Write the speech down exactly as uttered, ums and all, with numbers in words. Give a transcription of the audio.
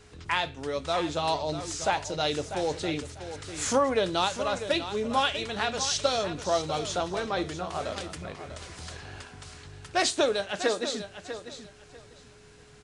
Abriel. Those are on Saturday the fourteenth through the night. But I think we might even have a Stern promo somewhere. Maybe not. I don't know. Maybe not. Let's do that. I tell you, this is.